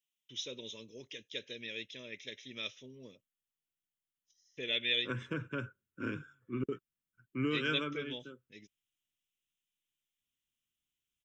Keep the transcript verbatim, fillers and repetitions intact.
tout ça dans un gros quatre-quatre américain avec la clim à fond. C'est l'Amérique. le le rêve américain. Exactement.